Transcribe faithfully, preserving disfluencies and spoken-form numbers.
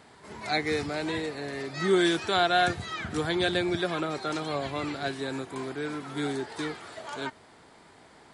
আগে মানে বিয়ত আর রোহিঙ্গা ল্যাঙ্গুয়েজে হনা হতানো হন আজি নতুন করে বিয়ত